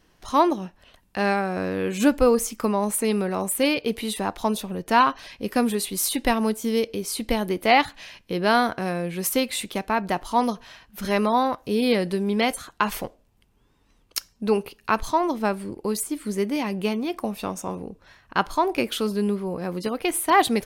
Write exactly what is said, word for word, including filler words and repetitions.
prendre, euh, je peux aussi commencer, me lancer, et puis je vais apprendre sur le tas, et comme je suis super motivée et super déter, eh ben euh, je sais que je suis capable d'apprendre vraiment et de m'y mettre à fond. Donc apprendre va vous aussi vous aider à gagner confiance en vous, apprendre quelque chose de nouveau et à vous dire ok, ça je maîtrise